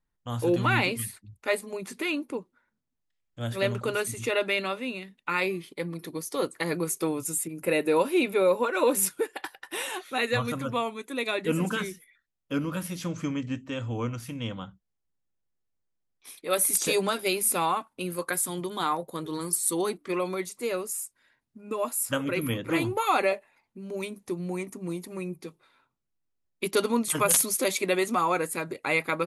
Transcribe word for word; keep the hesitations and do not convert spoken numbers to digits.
Nossa, eu Ou tenho muito medo. mais. Faz muito tempo. Eu acho Eu que eu não lembro quando eu assisti, consigo. eu era bem novinha. Ai, é muito gostoso. É gostoso, assim, credo. É horrível, é horroroso. Mas é Nossa, muito mas bom, muito legal de eu nunca, assistir. assi- eu nunca assisti um filme de terror no cinema. Eu assisti Cê- uma vez só, Invocação do Mal, quando lançou, e pelo amor de Deus. Nossa, Dá pra muito ir, pra ir medo? embora. Muito, muito, muito, muito. E todo mundo, tipo, Mas, assusta, acho que da mesma hora, sabe? Aí acaba